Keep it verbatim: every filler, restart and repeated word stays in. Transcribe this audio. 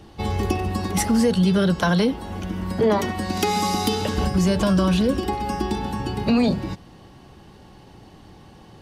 Est-ce que vous êtes libre de parler? Non. Vous êtes en danger? Oui.